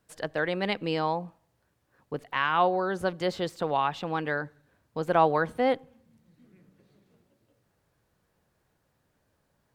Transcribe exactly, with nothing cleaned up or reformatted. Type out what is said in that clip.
a thirty-minute meal with hours of dishes to wash and wonder, was it all worth it?